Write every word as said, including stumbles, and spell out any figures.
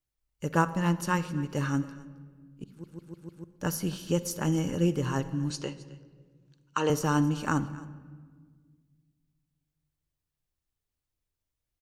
Er gab mir ein Zeichen mit der Hand, dass ich jetzt eine Rede halten musste. Alle sahen mich an.